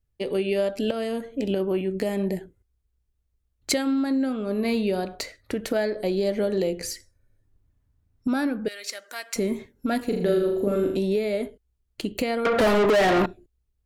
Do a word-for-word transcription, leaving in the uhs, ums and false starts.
oyot loyo i lobo Uganda. Cam ma nongone yot tutwal aye Rolex. Man obedo capati ma kidoyo kwon iye kiketo tong gweno.